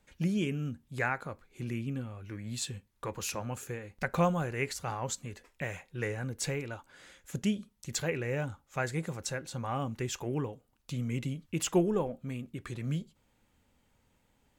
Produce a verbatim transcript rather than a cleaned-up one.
Lige inden Jakob, Helene og Louise går på sommerferie, der kommer et ekstra afsnit af Lærerne taler, fordi de tre lærere faktisk ikke har fortalt så meget om det skoleår, de er midt i. Et skoleår med en epidemi,